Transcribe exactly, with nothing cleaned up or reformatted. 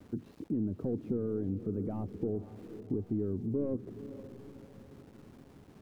in the culture and for the gospel with your book.